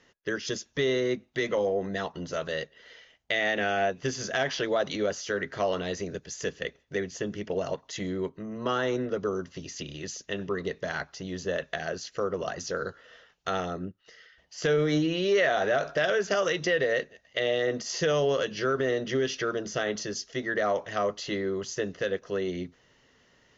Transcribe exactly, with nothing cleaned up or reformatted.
There's just big, big old mountains of it. And uh, this is actually why the U S started colonizing the Pacific. They would send people out to mine the bird feces and bring it back to use it as fertilizer. Um, so yeah, that that was how they did it until a German, Jewish German scientist figured out how to synthetically